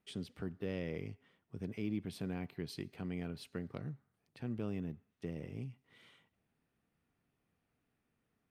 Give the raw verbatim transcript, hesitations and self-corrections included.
per day with an eighty percent accuracy coming out of Sprinklr, ten billion a day.